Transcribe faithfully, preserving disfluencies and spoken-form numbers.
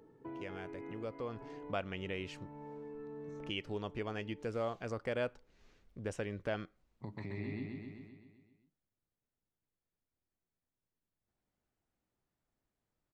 kiemeltek nyugaton, bármennyire is két hónapja van együtt ez a, ez a keret, de szerintem okay.